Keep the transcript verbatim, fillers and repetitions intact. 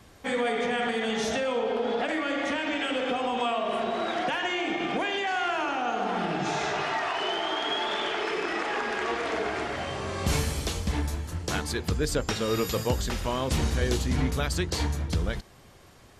Heavyweight champion is still heavyweight champion of the Commonwealth, Danny Williams. That's it for this episode of the Boxing Files from K O T V Classics. Until next